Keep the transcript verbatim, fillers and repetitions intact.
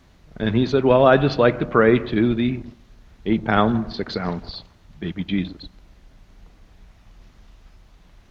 And he said, well, I just like to pray to the eight-pound, six-ounce baby Jesus.